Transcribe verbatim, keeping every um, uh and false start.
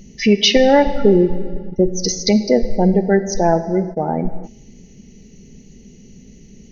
Futura Coupe, with its distinctive Thunderbird-styled roofline,